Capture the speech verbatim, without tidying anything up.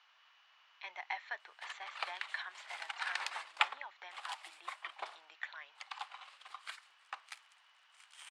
and the effort to assess them comes at a time when many of them are believed to be in decline.